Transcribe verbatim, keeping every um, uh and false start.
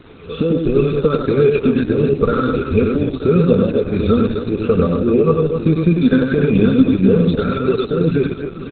São duas estratégias de Deus prazo, reforçando a nova visão institucional do órgão que seguirá caminhando de mãos dadas com Jesus.